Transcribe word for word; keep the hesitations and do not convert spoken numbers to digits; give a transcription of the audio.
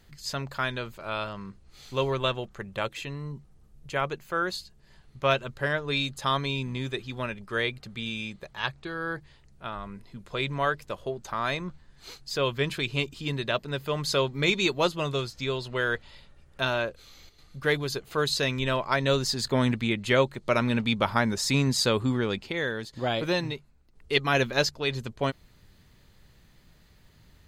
some kind of um, lower-level production job at first, but apparently Tommy knew that he wanted Greg to be the actor um, who played Mark the whole time. So eventually he, he ended up in the film. So maybe it was one of those deals where uh, Greg was at first saying, you know, I know this is going to be a joke, but I'm going to be behind the scenes, so who really cares? Right. But then it might have escalated to the point